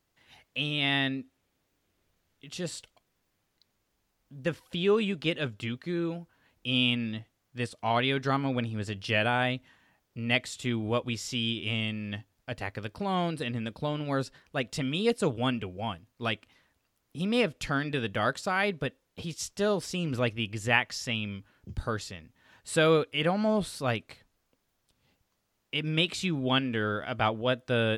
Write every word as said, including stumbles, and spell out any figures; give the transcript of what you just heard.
And it just the feel you get of Dooku in this audio drama when he was a Jedi next to what we see in Attack of the Clones and in the Clone Wars, like, to me, it's a one-to-one. Like, he may have turned to the dark side, but he still seems like the exact same person. So it almost, like, it makes you wonder about what the